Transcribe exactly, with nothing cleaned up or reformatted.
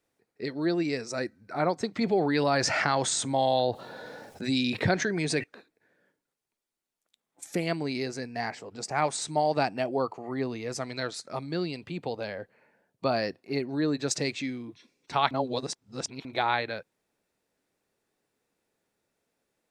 It really is. I, I don't think people realize how small the country music family is in Nashville, just how small that network really is. I mean, there's a million people there, but it really just takes you talking to well, this, this guy to